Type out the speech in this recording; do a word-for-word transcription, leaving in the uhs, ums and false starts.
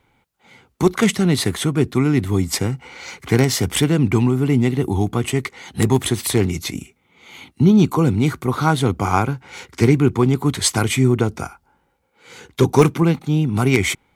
Pod kaštany se k sobě tulili dvojice, které se předem domluvili někde u houpaček nebo před střelnicí. Nyní kolem nich procházel pár, který byl poněkud staršího data. To korpulentní Marie